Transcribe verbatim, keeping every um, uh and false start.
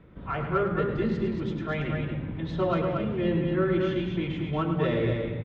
I heard that Disney was training, and so I came in very sheepish one day